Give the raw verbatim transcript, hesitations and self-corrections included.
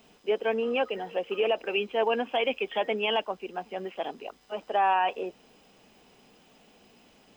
de otro niño que nos refirió a la provincia de Buenos Aires que ya tenían la confirmación de sarampión. Nuestra eh,